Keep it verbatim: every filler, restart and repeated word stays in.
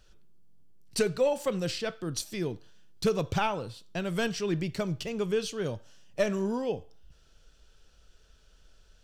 To go from the shepherd's field to the palace and eventually become king of Israel and rule.